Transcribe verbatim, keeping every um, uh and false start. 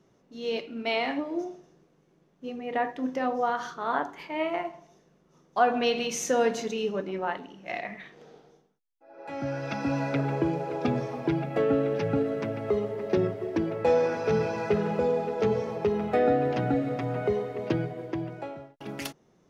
ये मैं हूँ, ये मेरा टूटा हुआ हाथ है और मेरी सर्जरी होने वाली है।